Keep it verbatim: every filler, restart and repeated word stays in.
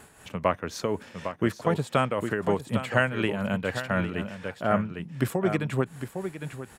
backers. So we've quite a standoff here, both internally and, and externally. And externally. Um, before we um, get into it, before we get into it.